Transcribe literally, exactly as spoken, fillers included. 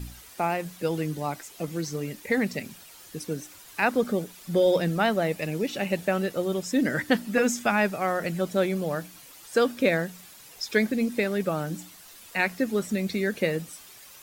five building blocks of resilient parenting. This was applicable in my life, and I wish I had found it a little sooner. Those five are, and he'll tell you more, self-care, strengthening family bonds, active listening to your kids,